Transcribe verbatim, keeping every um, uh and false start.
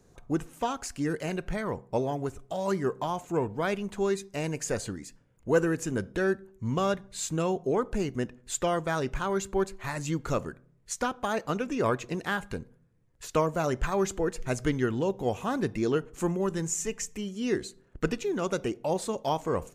with Fox gear and apparel, along with all your off-road riding toys and accessories. Whether it's in the dirt, mud, snow, or pavement, Star Valley Powersports has you covered. Stop by Under the Arch in Afton. Star Valley Powersports has been your local Honda dealer for more than sixty years. But did you know that they also offer a